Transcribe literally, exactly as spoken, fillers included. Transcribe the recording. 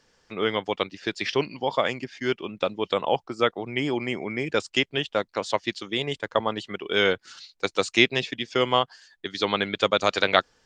Und irgendwann wurde dann die vierzig-Stunden-Woche eingeführt und dann wurde dann auch gesagt, oh nee, oh nee, oh nee, das geht nicht, da das ist doch viel zu wenig, da kann man nicht mit, äh, das das geht nicht für die Firma. Wie soll man den Mitarbeiter hat ja dann gar